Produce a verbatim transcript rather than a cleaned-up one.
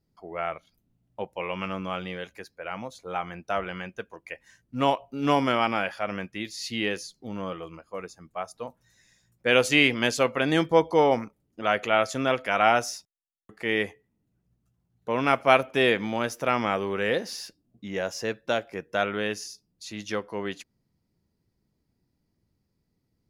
jugar, o por lo menos no al nivel que esperamos, lamentablemente, porque no, no me van a dejar mentir, sí es uno de los mejores en pasto. Pero sí, me sorprendió un poco la declaración de Alcaraz, porque por una parte muestra madurez y acepta que tal vez sí Djokovic